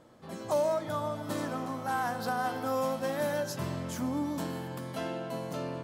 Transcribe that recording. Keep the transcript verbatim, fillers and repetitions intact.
All your little lies, I know there's truth.